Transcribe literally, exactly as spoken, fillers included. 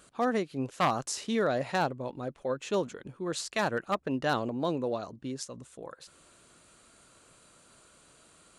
Heart-aching thoughts here I had about my poor children, who were scattered up and down among the wild beasts of the forest.